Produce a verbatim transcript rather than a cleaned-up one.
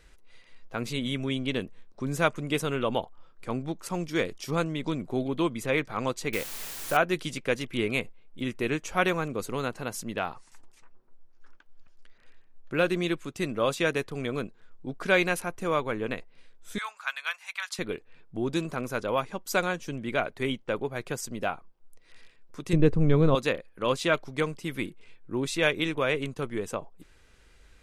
당시 이 무인기는 군사 분계선을 넘어 경북 성주의 주한미군 고고도 미사일 방어체계 사드 기지까지 비행해 일대를 촬영한 것으로 나타났습니다. 블라디미르 푸틴 러시아 대통령은 우크라이나 사태와 관련해 수용 가능한 해결책을 모든 당사자와 협상할 준비가 돼 있다고 밝혔습니다. 푸틴 대통령은 어제 러시아 국영티비 로시아 일과의 인터뷰에서